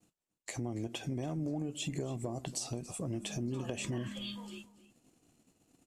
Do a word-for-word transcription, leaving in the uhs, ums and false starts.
Kann man mit mehrmonatiger Wartezeit auf einen Termin rechnen?